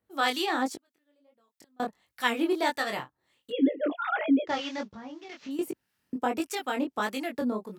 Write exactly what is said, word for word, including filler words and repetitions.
വലിയ ആശുപത്രികളിലെ ഡോക്ടർമാർ കഴിവില്ലാത്തവരാ. എന്നിട്ടും അവർ എന്റെ കയ്യിന്ന് ഭയങ്കര ഫീസ് പഠിച്ച പണി പതിനെട്ടും നോക്കുന്നു.